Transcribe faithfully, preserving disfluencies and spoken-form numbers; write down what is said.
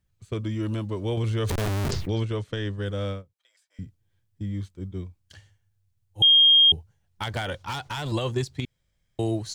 So do you remember what was your favorite, what was your favorite uh piece he, he used to do? Oh, I got it. I I love this piece.